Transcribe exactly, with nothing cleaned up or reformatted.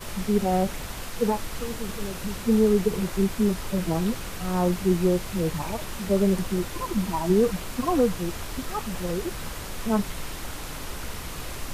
do this. So that course is going to continually get increasing with one as the years play out. They're going to see value, solid grade, not great. Um,